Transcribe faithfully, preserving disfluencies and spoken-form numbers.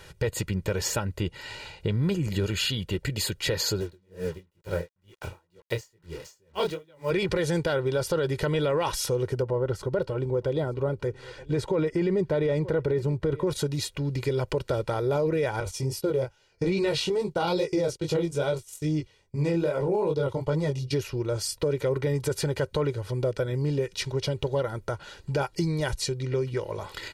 pezzi più interessanti e meglio riusciti e più di successo del duemilaventitré di Radio S B S. Oggi vogliamo ripresentarvi la storia di Camilla Russell, che dopo aver scoperto la lingua italiana durante le scuole elementari ha intrapreso un percorso di studi che l'ha portata a laurearsi in storia rinascimentale e a specializzarsi nel ruolo della Compagnia di Gesù, la storica organizzazione cattolica fondata nel millecinquecentoquaranta da Ignazio di Loyola.